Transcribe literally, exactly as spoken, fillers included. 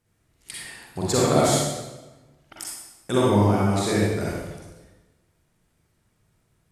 Mutta se on taas elokuvamaailmaa se, että